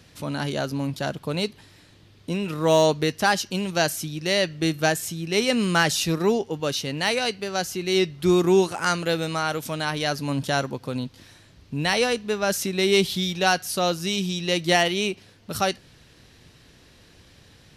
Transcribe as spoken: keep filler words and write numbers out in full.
و نهی از منکر کنید، این رابطش، این وسیله به وسیله مشروع باشه. نیایید به وسیله دروغ امر به معروف و نهی از منکر بکنید. نیایید به وسیله حیلت سازی، حیله‌گری بخواید